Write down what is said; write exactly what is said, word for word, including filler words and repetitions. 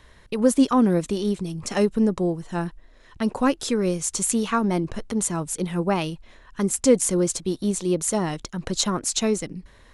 It was the honour of the evening to open the ball with her, and quite curious to see how men put themselves in her way, and stood so as to be easily observed and perchance chosen.